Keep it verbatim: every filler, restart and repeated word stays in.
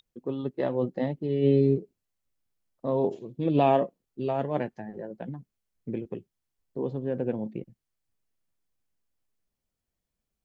बिल्कुल क्या बोलते हैं कि अ, उसमें लार लार्वा रहता है ज्यादातर ना। बिल्कुल। तो वो सबसे ज्यादा गर्म होती है।